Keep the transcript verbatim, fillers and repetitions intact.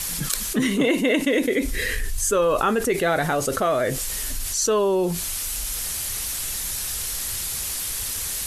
So I'm gonna take y'all to House of Cards. So